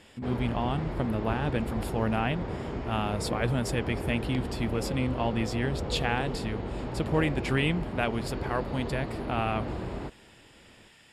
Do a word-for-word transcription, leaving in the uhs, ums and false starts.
moving on from the lab and from floor nine. Uh, so I just want to say a big thank you to listening all these years, Chad, to supporting the dream. That was a PowerPoint deck. Uh,